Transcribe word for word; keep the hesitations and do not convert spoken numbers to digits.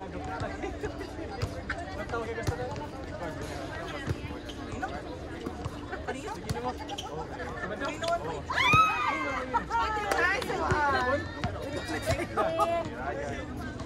Kanino?